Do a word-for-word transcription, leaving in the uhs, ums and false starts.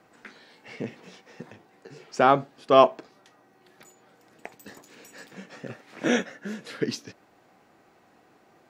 Sam, stop.